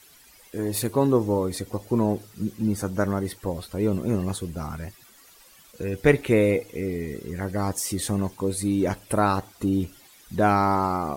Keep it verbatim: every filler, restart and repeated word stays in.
Eh, secondo voi, se qualcuno mi mi sa dare una risposta, io, no- io non la so dare, eh, perché eh, i ragazzi sono così attratti da